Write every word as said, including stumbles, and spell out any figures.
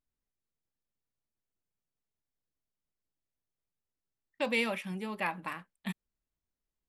特别有成就感吧。